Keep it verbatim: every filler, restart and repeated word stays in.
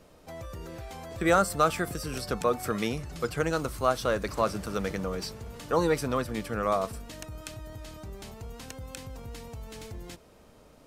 To be honest, I'm not sure if this is just a bug for me, but turning on the flashlight at the closet doesn't make a noise. It only makes a noise when you turn it off.